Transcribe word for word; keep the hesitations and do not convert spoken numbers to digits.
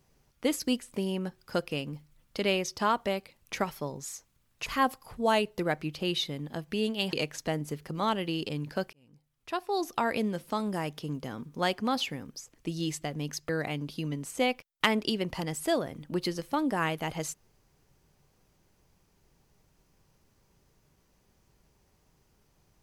This week's theme, cooking. Today's topic, truffles. Have quite the reputation of being an expensive commodity in cooking. Truffles are in the fungi kingdom, like mushrooms, the yeast that makes beer and humans sick, and even penicillin, which is a fungi that has